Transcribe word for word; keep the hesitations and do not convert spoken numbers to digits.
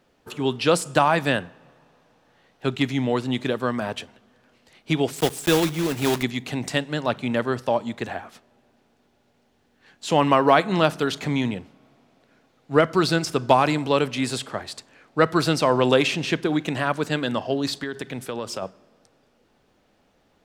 If you will just dive in, he'll give you more than you could ever imagine. He will fulfill you and he will give you contentment like you never thought you could have. So on my right and left, there's communion. Represents the body and blood of Jesus Christ. Represents our relationship that we can have with him and the Holy Spirit that can fill us up.